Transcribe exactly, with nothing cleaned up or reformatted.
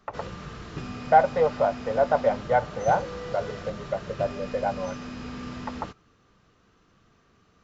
Tarte osoa zelatapean jartzea, galdetzen du kazetari veteranoak.